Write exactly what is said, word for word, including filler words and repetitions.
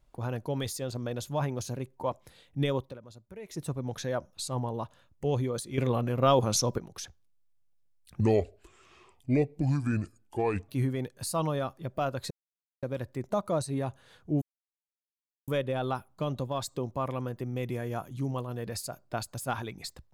kun hänen komissionsa meinasi vahingossa rikkoa neuvottelemansa Brexit-sopimuksen ja samalla Pohjois-Irlannin rauhansopimuksen. No, loppu hyvin kaikki. Hyvin sanoja ja päätöksiä vedettiin takaisin ja U V D L kantoi vastuun parlamentin, median ja Jumalan edessä tästä sählingistä.